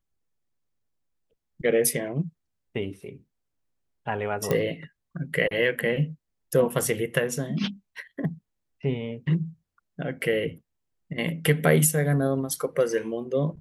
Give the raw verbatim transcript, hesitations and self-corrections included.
Grecia, ¿no? Sí, sí. Dale, vas vos. Sí, ok, ok. Todo facilita eso, ¿eh? Sí. Ok. Eh, ¿qué país ha ganado más copas del mundo